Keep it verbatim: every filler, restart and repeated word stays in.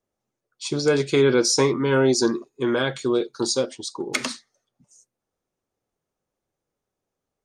She was educated at Saint Mary's and Immaculate Conception schools.